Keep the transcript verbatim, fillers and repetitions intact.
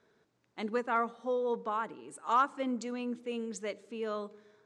and with our whole bodies, often doing things that feel